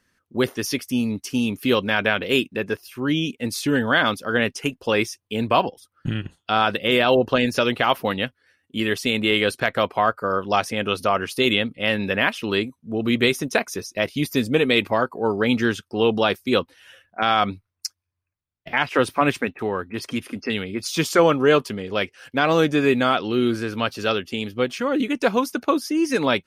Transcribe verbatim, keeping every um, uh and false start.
with the sixteen team field now down to eight, that the three ensuing rounds are going to take place in bubbles. Hmm. Uh, the A L will play in Southern California, either San Diego's Petco Park or Los Angeles Dodger Stadium, and the National League will be based in Texas at Houston's Minute Maid Park or Rangers Globe Life Field. Um, Astros punishment tour just keeps continuing. It's just so unreal to me. Like, not only do they not lose as much as other teams, but sure, you get to host the postseason. Like,